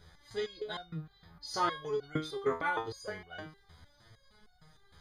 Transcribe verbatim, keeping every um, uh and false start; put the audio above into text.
The um, sidewall and the roofs look about the same length.